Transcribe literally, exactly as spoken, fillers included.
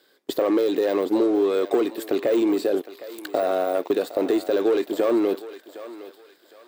mis tal on meelde jäänud muu koolitustel käimisel, kuidas ta on teistele koolitusi andnud.